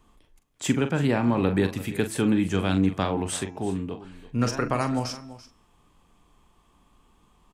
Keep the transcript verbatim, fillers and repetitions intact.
Ci prepariamo alla beatificazione di Giovanni Paolo secondo. Nos preparamos